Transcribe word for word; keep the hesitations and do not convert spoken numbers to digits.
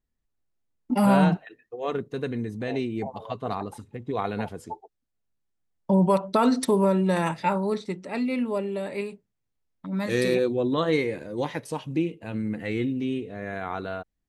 اه. فالحوار ابتدى بالنسبه لي يبقى خطر على صحتي وعلى نفسي. وبطلت ولا حاولت تقلل ولا ايه؟ عملت ايه؟ أه والله، واحد صاحبي قام قايل لي أه على